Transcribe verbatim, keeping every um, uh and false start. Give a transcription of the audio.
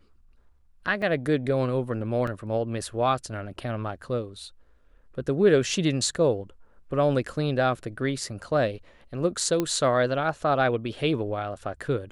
I got a good going over in the morning from old Miss Watson on account of my clothes. But the widow, she didn't scold, but only cleaned off the grease and clay, and looked so sorry that I thought I would behave a while if I could.